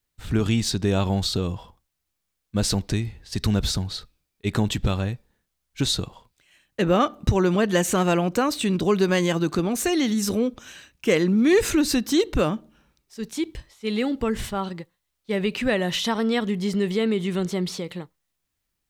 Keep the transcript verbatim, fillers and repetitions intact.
Fleurissent des harengs sorts. Ma santé, c'est ton absence. Et quand tu parais, je sors. Eh ben, pour le mois de la Saint-Valentin, c'est une drôle de manière de commencer, les liserons. Quel mufle, ce type ! Ce type, c'est Léon-Paul Fargue, qui a vécu à la charnière du dix-neuvième et du vingtième siècle.